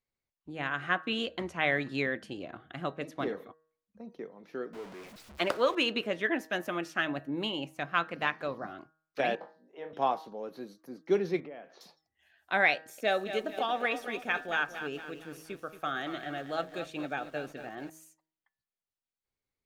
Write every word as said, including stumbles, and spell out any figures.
Yeah, happy entire year to you. I hope it's Thank you. wonderful. Thank you. I'm sure it will be. And it will be because you're gonna spend so much time with me, so how could that go wrong, right? That impossible. It's as, as good as it gets. All right, so we did the fall race recap last week, which was super fun, and I love gushing about those events.